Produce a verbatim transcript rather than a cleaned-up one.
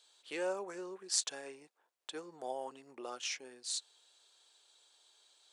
Here will we stay till morning blushes.